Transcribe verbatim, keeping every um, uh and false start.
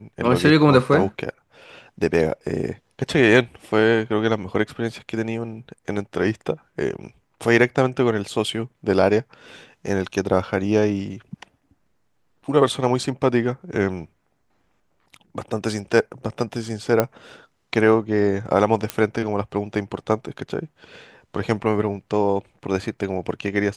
en No, ¿en lo que es serio cómo como te esta fue? búsqueda de pega. Eh, cacha que bien, fue creo que las mejores experiencias que he tenido en, en entrevista. Eh, fue directamente con el socio del área en el que trabajaría y una persona muy simpática, em, bastante, sinte- bastante sincera. Creo que hablamos de frente como las preguntas importantes, ¿cachai? Por ejemplo, me preguntó, por decirte, como por qué quería